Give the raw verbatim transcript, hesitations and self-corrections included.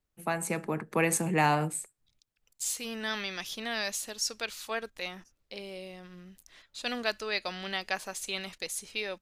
infancia por, por esos lados. Sí, no, me imagino debe ser súper fuerte. Em, yo nunca tuve como una casa así en específico